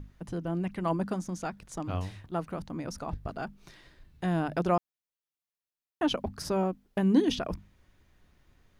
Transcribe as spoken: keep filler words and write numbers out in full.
tiden. Necronomicon som sagt, som ja. Lovecraft var med och skapade. Uh, jag drar kanske också en ny shout